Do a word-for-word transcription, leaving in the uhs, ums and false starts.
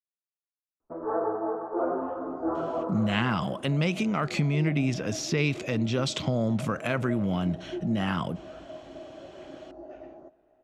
Now, and making our communities a safe and just home for everyone now.